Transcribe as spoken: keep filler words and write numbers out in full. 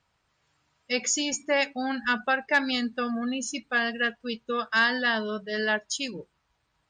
Existe un aparcamiento municipal gratuito al lado del archivo.